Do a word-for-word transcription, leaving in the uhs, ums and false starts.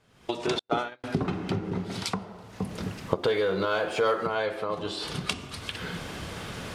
This time, I'll take a knife, sharp knife, and I'll just